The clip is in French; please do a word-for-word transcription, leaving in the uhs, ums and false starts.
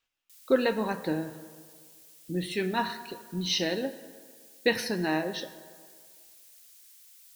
Collaborateurs: Monsieur Marc Michel. Personnages: